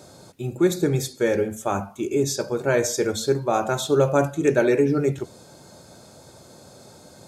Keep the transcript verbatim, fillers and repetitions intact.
In questo emisfero, infatti, essa potrà essere osservata solo a partire dalle regioni tropicali.